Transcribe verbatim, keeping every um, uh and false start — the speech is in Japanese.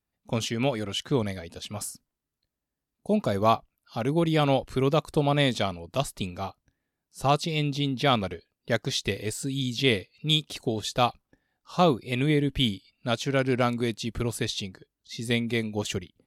今週もよろしくお願いいたします。今回はアルゴリアのプロダクトマネージャーのダスティンがサーチエンジンジャーナル略して エスイージェー に寄稿した How エヌエルピー Natural Language Processing 自然言語処理